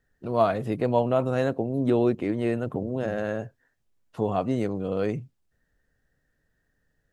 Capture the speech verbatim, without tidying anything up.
Đúng rồi, thì cái môn đó tôi thấy nó cũng vui, kiểu như nó cũng ờ, phù hợp với nhiều người.